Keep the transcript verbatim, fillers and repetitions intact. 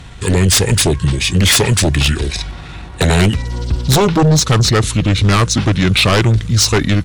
allein verantworten muss. Und ich verantworte sie auch. Allein. So Bundeskanzler Friedrich Merz über die Entscheidung, Israel